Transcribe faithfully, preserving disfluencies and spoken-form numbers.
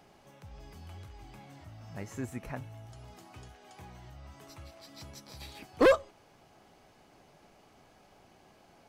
来试试看。哦，